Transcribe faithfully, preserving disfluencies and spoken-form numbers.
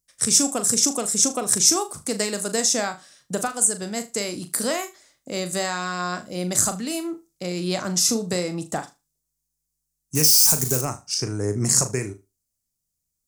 חישוק על חישוק על חישוק על חישוק, כדי לוודא שהדבר הזה באמת יקרה, והמחבלים יענשו במיתה. יש הגדרה של מחבל.